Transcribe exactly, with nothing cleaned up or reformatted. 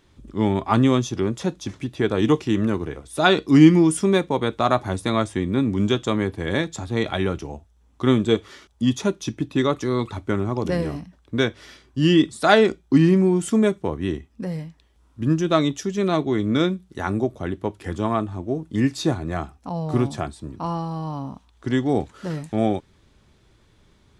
어, 안희원실은 챗 지피티에다 이렇게 입력을 해요. 쌀 의무 수매법에 따라 발생할 수 있는 문제점에 대해 자세히 알려줘. 그럼 이제 이 챗 지피티가 쭉 답변을 하거든요. 네. 근데 이 쌀 의무 수매법이 네. 민주당이 추진하고 있는 양곡관리법 개정안하고 일치하냐? 어. 그렇지 않습니다. 아. 그리고 네. 어,